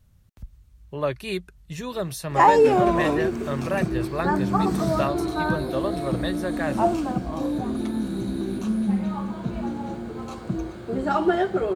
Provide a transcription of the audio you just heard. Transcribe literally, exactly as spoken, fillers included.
L'equip juga amb samarreta vermella amb ratlles blanques horitzontals i pantalons vermells a casa.